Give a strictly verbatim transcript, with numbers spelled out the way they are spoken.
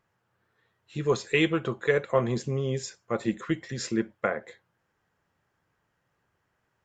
He was able to get on his knees, but he quickly slipped back.